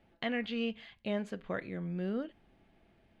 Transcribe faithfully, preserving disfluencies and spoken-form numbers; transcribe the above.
energy and support your mood.